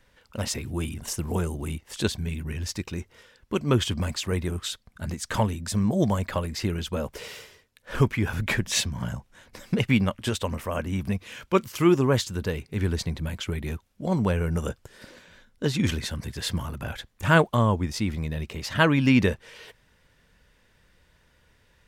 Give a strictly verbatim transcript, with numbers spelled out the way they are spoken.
When I say we, it's the royal we. It's just me, realistically. But most of Manx Radios and its colleagues, and all my colleagues here as well. Hope you have a good smile. Maybe not just on a Friday evening, but through the rest of the day, if you're listening to Manx Radio, one way or another. There's usually something to smile about. How are we this evening in any case? Harry Leader.